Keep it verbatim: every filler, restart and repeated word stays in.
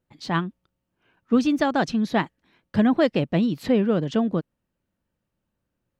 商，如今遭到清算，可能会给本已脆弱的中国